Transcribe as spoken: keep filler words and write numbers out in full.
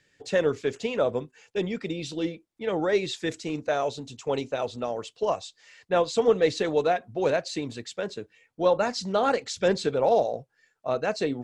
ten or fifteen of them, then you could easily, you know, raise fifteen thousand to twenty thousand dollars plus. Now, someone may say, well, that, boy, that seems expensive. Well, that's not expensive at all. Uh, that's a